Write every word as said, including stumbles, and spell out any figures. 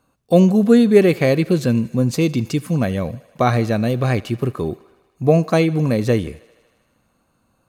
अंगुबै बेरेखायारिफोरजों मोनसे दिन्थिफुंनायाव बाहायजानाय बाहायथिफोरखौ बंकाई बुंनाय जायो।